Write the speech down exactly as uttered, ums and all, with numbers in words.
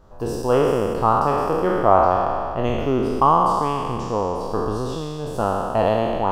displays the context of your project, and includes on-screen controls for positioning the sun at any point.